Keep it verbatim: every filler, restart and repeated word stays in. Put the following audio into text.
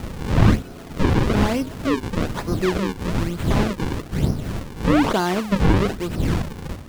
Inside, the baby is inside. Inside, the baby is